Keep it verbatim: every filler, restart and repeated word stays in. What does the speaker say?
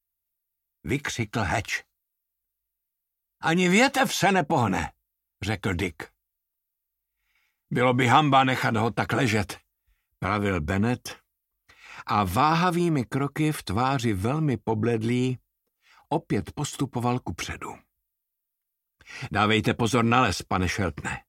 vykřikl Hatch. Ani větev se nepohne, řekl Dick. Bylo by hanba nechat ho tak ležet, pravil Bennet a váhavými kroky v tváři velmi pobledlý opět postupoval kupředu. Dávejte pozor na les, pane Sheltone.